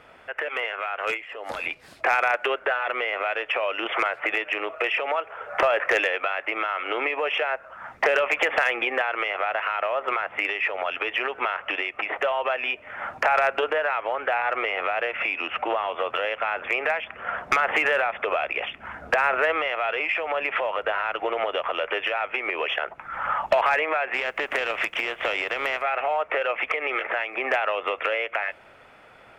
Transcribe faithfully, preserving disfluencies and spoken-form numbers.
محورهای شمالی تردد در محور چالوس مسیر جنوب به شمال تا اطلاع بعدی ممنوع می باشد. ترافیک سنگین در محور هراز مسیر شمال به جنوب محدوده پیست آبلی، تردد روان در محور فیروزکوه و آزادراه قزوین رشت مسیر رفت و برگشت. در ضمن محورهای شمالی فاقد هر گونه مداخلات جوی می باشند. آخرین وضعیت ترافیکی سایر محورها: ترافیک نیمه سنگین در آزادراه قزوین